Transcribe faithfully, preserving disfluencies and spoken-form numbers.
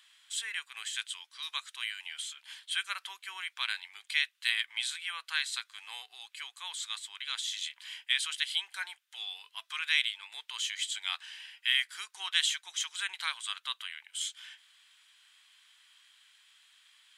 勢力の施設を空爆というニュース、それから東京オリパラに向けて水際対策の強化を菅総理が指示、えー、そして貧華日報アップルデイリーの元主筆が、えー、空港で出国直前に逮捕されたというニュース。